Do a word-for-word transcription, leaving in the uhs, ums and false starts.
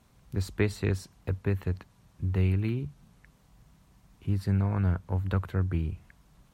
The species epithet "dailyi" is in honor of Doctor B.